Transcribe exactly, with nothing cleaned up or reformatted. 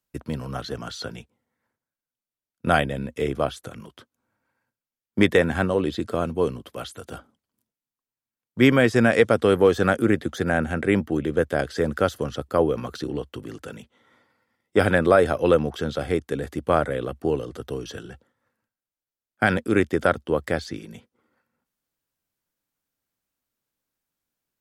minun asemassani. Nainen ei vastannut. Miten hän olisikaan voinut vastata? Viimeisenä epätoivoisena yrityksenään hän rimpuili vetääkseen kasvonsa kauemmaksi ulottuviltani, ja hänen laiha olemuksensa heittelehti paareilla puolelta toiselle. Hän yritti tarttua käsiini.